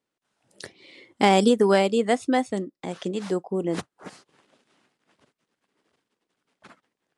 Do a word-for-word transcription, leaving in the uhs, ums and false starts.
Ɛli d Wali d atmaten, akken i ddukulen.